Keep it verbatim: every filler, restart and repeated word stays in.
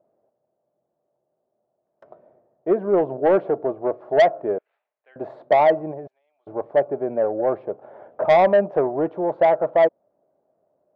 Israel's worship was reflective. Their despising his name was reflective in their worship. Common to ritual sacrifice